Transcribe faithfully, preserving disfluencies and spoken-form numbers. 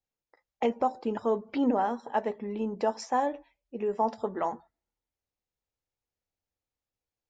Elle porte une robe pie-noir avec le ligne dorsale et le ventre blanc.